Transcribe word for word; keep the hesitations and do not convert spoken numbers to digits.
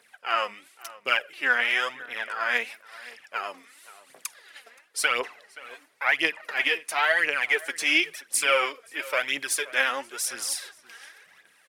Um, but here I am, and I, um, so I get I get tired and I get fatigued. So if I need to sit down, this is